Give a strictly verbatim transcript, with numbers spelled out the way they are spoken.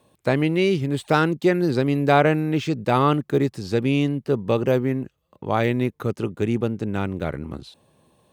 تمہِ نی ہندوستان کٮ۪ن زمیٖندارن نِشہِ دان کٔرِتھ زٔمیٖن تہٕ بٲگرٲوٕن واینہٕ خٲطرٕ غریبن تہٕ نانگارن منٛز۔